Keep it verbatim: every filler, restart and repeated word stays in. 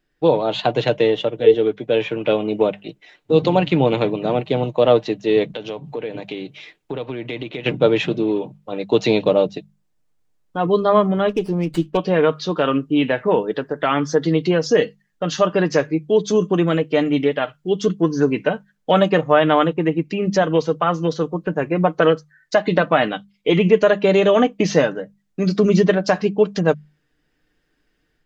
ও, আর সাথে সাথে সরকারি জবের প্রিপারেশনটাও নিবো আর কি। তো তোমার কি মনে হয় বন্ধু, আমার কি এমন করা উচিত যে একটা জব করে, নাকি পুরোপুরি ডেডিকেটেড ভাবে শুধু মানে কোচিং এ করা উচিত? না বন্ধু, আমার মনে হয় কি তুমি ঠিক পথে আগাচ্ছ। কারণ কি দেখো, এটা তো একটা আনসার্টিনিটি আছে। কারণ সরকারি চাকরি প্রচুর পরিমাণে ক্যান্ডিডেট আর প্রচুর প্রতিযোগিতা। অনেকের হয় না, অনেকে দেখি তিন চার বছর পাঁচ বছর করতে থাকে, বাট তারা চাকরিটা পায় না। এদিক দিয়ে তারা ক্যারিয়ারে অনেক পিছিয়ে যায়। কিন্তু তুমি যদি একটা চাকরি করতে থাকো